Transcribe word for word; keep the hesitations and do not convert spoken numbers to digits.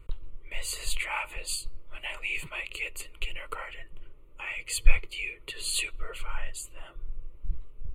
Missus Travis, when I leave my kids in kindergarten, I expect you to supervise them.